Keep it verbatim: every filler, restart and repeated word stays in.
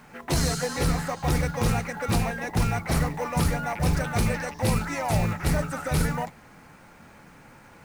Bienvenidos a Parque con la gente, no baile con la canción colombiana, guachana, que de acordeón. Este es el ritmo.